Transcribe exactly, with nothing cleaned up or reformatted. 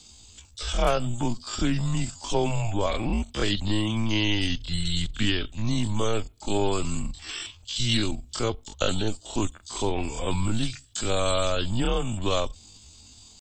ท่านบ่เคยมีความหวังไปในแง่ดีแบบนี้มาก่อนเกี่ยวกับอนาคตของอเมริกาย้อนว่า